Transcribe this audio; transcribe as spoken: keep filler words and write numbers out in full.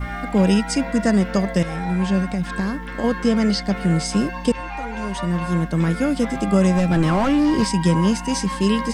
ένα κορίτσι που ήταν τότε νομίζω δεκαεπτά, ότι έμενε σε κάποιο νησί και δεν τολμούσε να βγει με το μαγιό γιατί την κοροϊδεύανε όλοι, οι συγγενείς της, οι φίλοι της,